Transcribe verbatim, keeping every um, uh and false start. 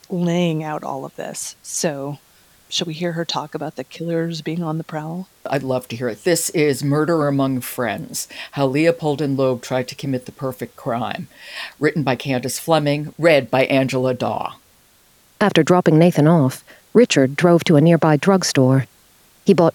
laying out all of this. So shall we hear her talk about the killers being on the prowl? I'd love to hear it. This is Murder Among Friends, How Leopold and Loeb Tried to Commit the Perfect Crime. Written by Candace Fleming, read by Angela Daw. After dropping Nathan off, Richard drove to a nearby drugstore. He bought